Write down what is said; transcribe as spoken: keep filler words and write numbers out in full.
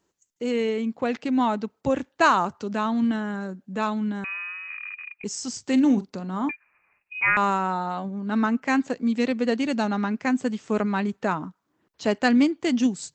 ehm, in qualche modo portato da un da un e sostenuto, no, da una mancanza mi verrebbe da dire da una mancanza di formalità. ceh è talmente giusto